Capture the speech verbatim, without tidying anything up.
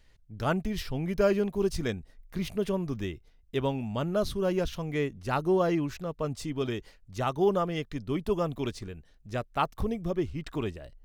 গানটির সঙ্গীতায়োজন করেছিলেন কৃষ্ণচন্দ্র দে এবং মান্না সুরাইয়ার সঙ্গে ‘জাগো আয়ি উষা পঞ্চি’ বলে ‘জাগো’ নামে একটি দ্বৈত গান করেছিলেন, যা তাৎক্ষণিকভাবে হিট করে যায়।